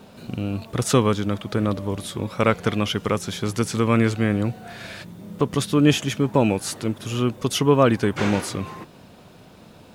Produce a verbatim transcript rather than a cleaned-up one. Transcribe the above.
pracować jednak tutaj na dworcu. Charakter naszej pracy się zdecydowanie zmienił. Po prostu nieśliśmy pomoc tym, którzy potrzebowali tej pomocy.